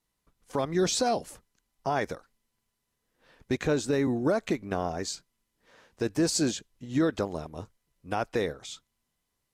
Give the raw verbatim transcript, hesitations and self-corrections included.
from yourself either, because they recognize that this is your dilemma, not theirs.